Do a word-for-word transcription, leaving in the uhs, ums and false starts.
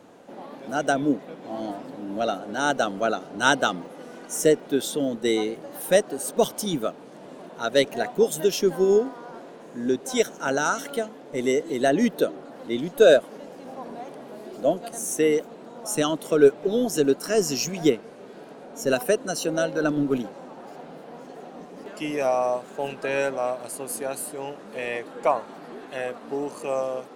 Nadamou, en, voilà, Nadam, voilà, Nadam. Ce sont des fêtes sportives avec la course de chevaux, le tir à l'arc et, les, et la lutte, les lutteurs. Donc c'est, c'est entre le onze et le treize juillet. C'est la fête nationale de la Mongolie. Qui a fondé l'association et quand et pour euh...